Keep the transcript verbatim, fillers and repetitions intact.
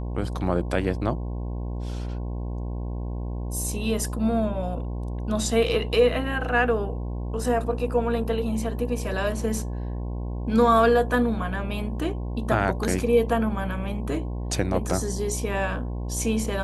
pues como detalles, ¿no? Sí, es como, no sé, e- e- era raro, o sea, porque como la inteligencia artificial a veces no habla tan humanamente y Ah, tampoco ok, escribe tan humanamente, se nota. entonces yo decía, sí, se